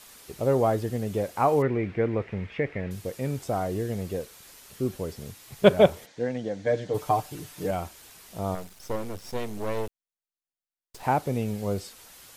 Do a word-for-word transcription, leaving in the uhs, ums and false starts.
Otherwise, you're going to get outwardly good-looking chicken, but inside, you're going to get food poisoning. Yeah. You're going to get vegetal coffee. Yeah. Um, so in the same way, what's happening was